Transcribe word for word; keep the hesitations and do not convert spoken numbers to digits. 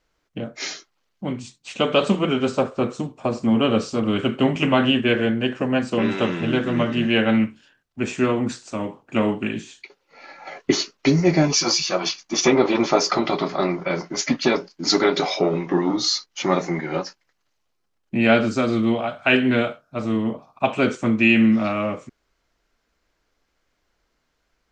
Ja. Und ich, ich glaube, dazu würde das auch dazu passen, oder? Das, also ich glaube, dunkle Magie wäre Necromancer und ich glaube, hellere Magie Mm, wären Beschwörungszauber, glaube ich. Ich bin mir gar nicht so sicher, aber ich, ich denke auf jeden Fall, es kommt darauf an. Äh, Es gibt ja sogenannte Homebrews. Schon mal davon gehört? Ja, das ist also so e- eigene, also abseits von dem, äh,